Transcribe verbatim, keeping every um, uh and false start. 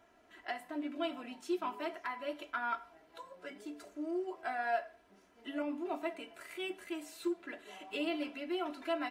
Euh, c'est un biberon évolutif en fait avec un tout petit trou. Euh, L'embout en fait est très très souple et les bébés en tout cas